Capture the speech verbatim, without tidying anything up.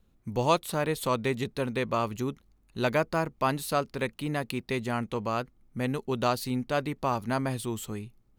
ਬਹੁਤ ਸਾਰੇ ਸੌਦੇ ਜਿੱਤਣ ਦੇ ਬਾਵਜੂਦ ਲਗਾਤਾਰ ਪੰਜ ਸਾਲ ਤਰੱਕੀ ਨਾ ਕੀਤੇ ਜਾਣ ਤੋਂ ਬਾਅਦ ਮੈਨੂੰ ਉਦਾਸੀਨਤਾ ਦੀ ਭਾਵਨਾ ਮਹਿਸੂਸ ਹੋਈ।